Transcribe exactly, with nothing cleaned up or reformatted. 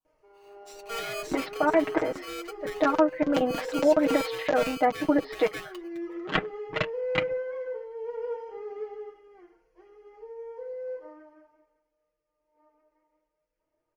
Despite this, the town remains more industrial than touristic.